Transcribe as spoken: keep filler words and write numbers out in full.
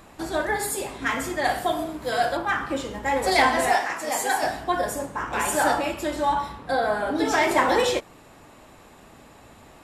说日系、韩系的风格的话，可以选择带着这两个色，这两个色或者是白色。OK， 所以说呃，对我来讲，我会选。